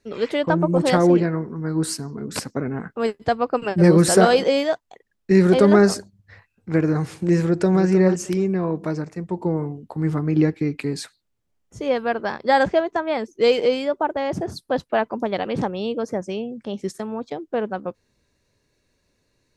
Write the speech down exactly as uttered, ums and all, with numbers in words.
No, de hecho, yo Con tampoco soy mucha bulla así. no, no me gusta, no me gusta para nada. A mí tampoco me Me gusta. Lo he gusta, he ido, he disfruto ido a las más, cosas. perdón, disfruto más ir al cine o pasar tiempo con, con mi familia que, que eso. Sí, es verdad. La verdad es que a mí también. He, he ido un par de veces, pues, para acompañar a mis amigos y así, que insisten mucho, pero tampoco.